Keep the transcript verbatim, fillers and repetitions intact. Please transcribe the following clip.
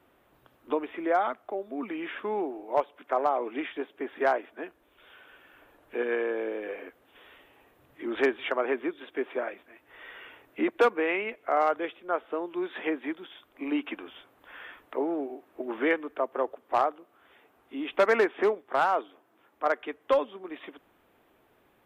domiciliar como o lixo hospitalar, os lixos especiais, né? É, e os resíduos, chamados resíduos especiais, né? E também a destinação dos resíduos líquidos. Então, o, o governo está preocupado e estabeleceu um prazo para que todos os municípios